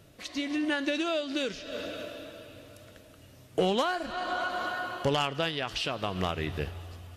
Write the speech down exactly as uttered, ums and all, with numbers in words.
Dilindən dedi öldür. Onlar bunlardan yaxşı adamlar idi.